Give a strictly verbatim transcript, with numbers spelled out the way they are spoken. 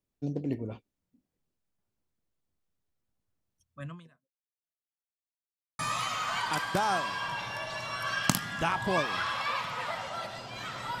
Excelente película. Bueno, mira. At Dapol.